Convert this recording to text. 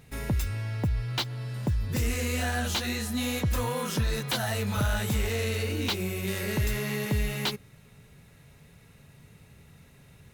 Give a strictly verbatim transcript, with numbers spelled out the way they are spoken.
Бия жизни прожитой моей.